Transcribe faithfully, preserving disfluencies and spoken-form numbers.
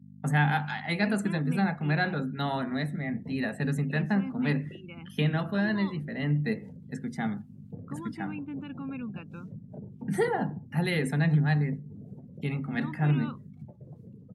O sea, a- hay gatos que se No es empiezan a comer a mentira. los... No, no es mentira, se los Eso intentan es comer. mentira. Que no puedan es ¿Cómo? diferente. Escúchame, ¿Cómo se va a escúchame. intentar comer un gato? Dale, son animales, quieren comer No, carne. pero